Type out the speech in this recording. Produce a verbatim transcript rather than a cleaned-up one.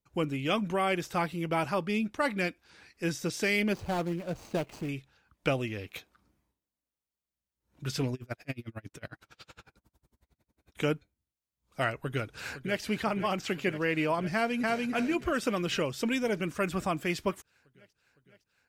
when the young bride is talking about how being pregnant is the same as having a sexy bellyache. I'm just going to leave that hanging right there. Good? All right, we're good. We're good. Next week on okay. Monster Kid Radio, I'm having having a new person on the show, somebody that I've been friends with on Facebook